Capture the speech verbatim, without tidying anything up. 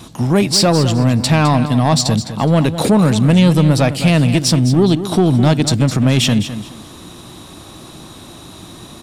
great sellers were in town in Austin, I wanted to corner as many of them as I can and get some really cool nuggets of information